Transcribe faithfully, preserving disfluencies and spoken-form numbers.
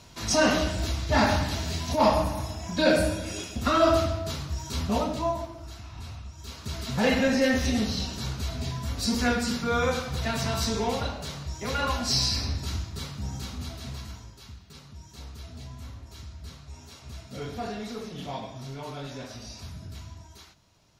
cinq, quatre, trois, deux, un. Retour. Allez, deuxième fini. Souffle un petit peu, quinze à vingt secondes, et on avance. Euh, troisième exo fini, pardon. Je vais enlever l'exercice.